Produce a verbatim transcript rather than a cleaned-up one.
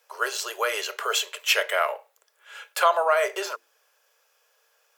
grisly ways a person can check out. Tom Araya isn't